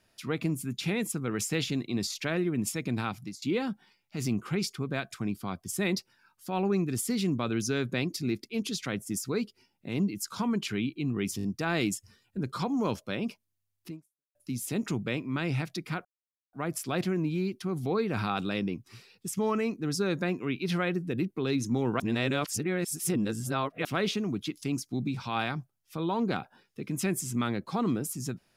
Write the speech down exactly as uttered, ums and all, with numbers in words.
reckons the chance of a recession in Australia in the second half of this year has increased to about twenty-five percent following the decision by the Reserve Bank to lift interest rates this week and its commentary in recent days. And the Commonwealth Bank thinks the central bank may have to cut rates later in the year to avoid a hard landing. This morning, the Reserve Bank reiterated that it believes more inflation, which it thinks will be higher for longer. The consensus among economists is that